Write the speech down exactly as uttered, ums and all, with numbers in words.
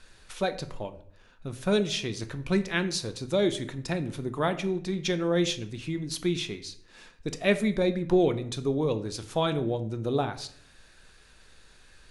reflect upon, and furnishes a complete answer to those who contend for the gradual degeneration of the human species, that every baby born into the world is a finer one than the last.